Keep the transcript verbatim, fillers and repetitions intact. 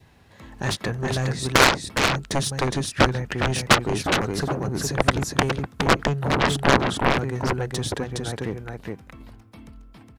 Aston Villa is Manchester United's biggest once again successfully playing fourteen home games against Manchester United.